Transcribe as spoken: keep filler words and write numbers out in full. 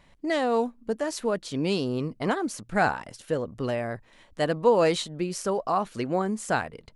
No, but that's what you mean, and I'm surprised, Philip Blair, that a boy should be so awfully one-sided.